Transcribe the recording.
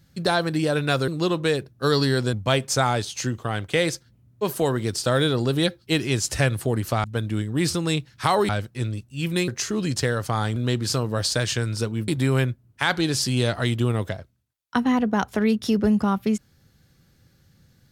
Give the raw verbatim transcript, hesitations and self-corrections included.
We dive into yet another little bit earlier than bite-sized true crime case. Before we get started, Olivia, it is ten forty-five. I've been doing recently. How are you in the evening? They're truly terrifying. Maybe some of our sessions that we've been doing. Happy to see you. Are you doing okay? I've had about three Cuban coffees.